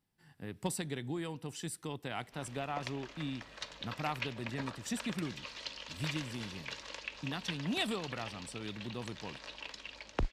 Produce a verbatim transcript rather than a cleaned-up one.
posegregują to wszystko, te akta z garażu i naprawdę będziemy tych wszystkich ludzi widzieć w więzieniu. Inaczej nie wyobrażam sobie odbudowy Polski.